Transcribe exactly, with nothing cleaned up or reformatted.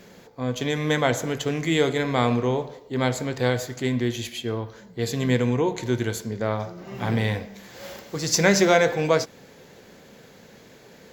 어, 주님의 말씀을 존귀히 여기는 마음으로 이 말씀을 대할 수 있게 인도해 주십시오. 예수님의 이름으로 기도드렸습니다. 아멘. 혹시 지난 시간에 공부하신